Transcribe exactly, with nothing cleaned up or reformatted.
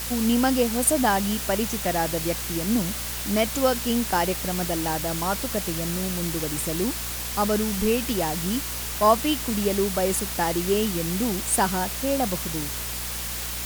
ನಿಮಗೆ ಹೊಸದಾಗಿ ಪರಿಚಿತರಾದ ವ್ಯಕ್ತಿಯನ್ನು ನೆಟ್ವರ್ಕಿಂಗ್ ಕಾರ್ಯಕ್ರಮದಲ್ಲಾದ ಮಾತುಕತೆಯನ್ನು ಮುಂದುವರಿಸಲು ಅವರು ಭೇಟಿಯಾಗಿ ಕಾಫಿ ಕುಡಿಯಲು ಬಯಸುತ್ತಾರೆಯೇ ಎಂದೂ ಸಹ ಕೇಳಬಹುದು.